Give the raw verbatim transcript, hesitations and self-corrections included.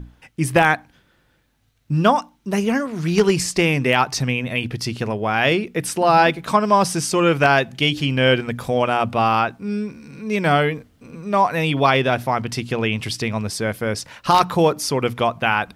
is that not they don't really stand out to me in any particular way. It's like Economos is sort of that geeky nerd in the corner, but, you know, not in any way that I find particularly interesting on the surface. Harcourt sort of got that